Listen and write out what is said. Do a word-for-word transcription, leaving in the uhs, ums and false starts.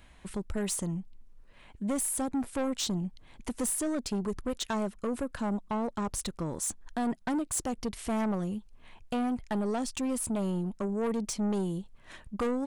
powerful person. This sudden fortune, the facility with which I have overcome all obstacles, an unexpected family, and an illustrious name awarded to me, gold